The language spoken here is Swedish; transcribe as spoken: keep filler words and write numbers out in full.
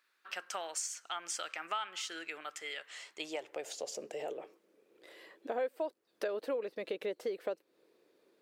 Qatars ansökan vann tjugohundratio. Det hjälper ju förstås inte heller. Det har ju fått otroligt mycket kritik för att